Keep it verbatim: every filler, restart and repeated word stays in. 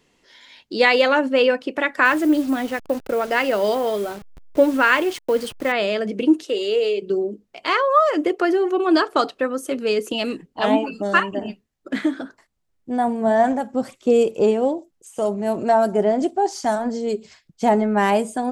E aí ela veio aqui para casa, minha irmã já comprou a gaiola, com várias coisas para ela, de brinquedo. É uma... Depois eu vou mandar foto para você ver, assim, é, é um Ai, manda. carinho. Não manda, porque eu sou meu, minha grande paixão de, de animais são